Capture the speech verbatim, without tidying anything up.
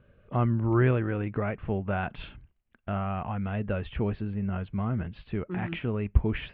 I'm really, really grateful that uh, I made those choices in those moments to mm-hmm. actually push